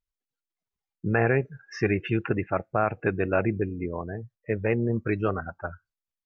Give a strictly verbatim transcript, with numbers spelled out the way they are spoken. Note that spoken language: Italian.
Meret si rifiuta di far parte della ribellione e venne imprigionata.